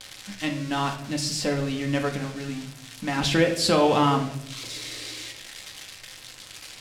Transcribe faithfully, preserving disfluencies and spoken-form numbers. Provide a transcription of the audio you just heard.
and not necessarily, you're never going to really master it. So um,